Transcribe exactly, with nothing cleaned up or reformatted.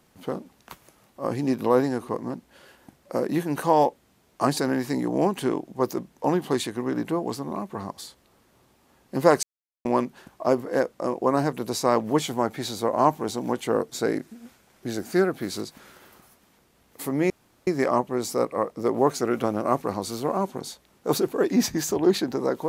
Uh, he needed lighting equipment. Uh, you can call Einstein anything you want to, but the only place you could really do it was in an opera house. In fact, when, I've, uh, when I have to decide which of my pieces are operas and which are, say, music theater pieces, for me, the operas that are, the works that are done in opera houses are operas. That was a very easy solution to that question.